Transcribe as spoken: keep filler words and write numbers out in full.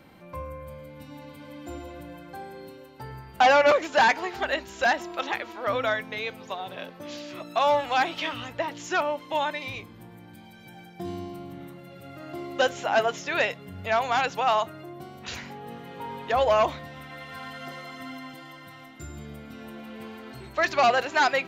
I don't know exactly what it says, but I've wrote our names on it. Oh my god, that's so funny. Let's uh, let's do it. You know, might as well. YOLO. First of all, that does not make